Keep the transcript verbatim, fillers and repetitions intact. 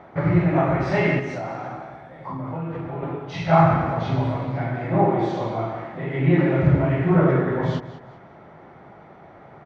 capire nella presenza, come a volte ci capita, facciamo fatica anche noi, insomma, e lì nella prima lettura